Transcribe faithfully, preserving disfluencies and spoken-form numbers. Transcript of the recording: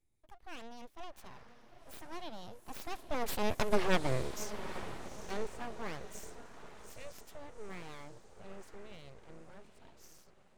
Upon the infinitive, the solidity, the swift motion of the heavens, and for once, cease to admire what is made and worthless.